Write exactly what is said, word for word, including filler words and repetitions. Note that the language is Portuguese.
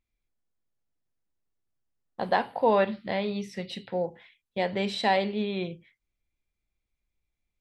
A dar cor, né? Isso, tipo, ia deixar ele